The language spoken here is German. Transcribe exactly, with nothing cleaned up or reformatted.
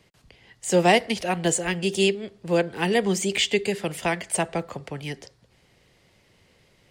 Soweit nicht anders angegeben, wurden alle Musikstücke von Frank Zappa komponiert.